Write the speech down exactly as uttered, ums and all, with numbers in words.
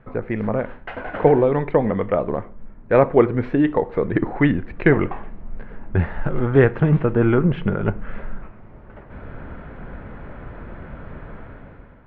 Jag filmade. Kolla hur de krånglar med brädorna. Jag har på lite musik också. Det är ju skitkul. Vet du inte att det är lunch nu eller?